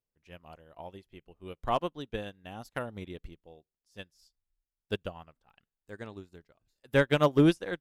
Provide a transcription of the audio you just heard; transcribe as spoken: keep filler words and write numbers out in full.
or Jim Utter, all these people who have probably been NASCAR media people since the dawn of time. They're going to lose their jobs. They're going to lose their